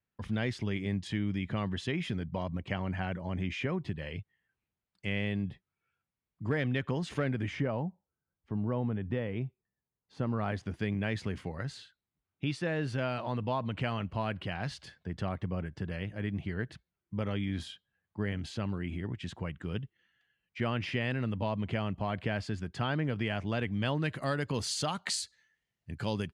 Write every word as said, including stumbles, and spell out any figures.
nicely into the conversation that Bob McCown had on his show today. And Graham Nichols, friend of the show from Rome in a Day, summarized the thing nicely for us. He says uh, on the Bob McCown podcast, they talked about it today. I didn't hear it, but I'll use Graham's summary here, which is quite good. John Shannon on the Bob McCown podcast says the timing of the Athletic Melnick article sucks and called it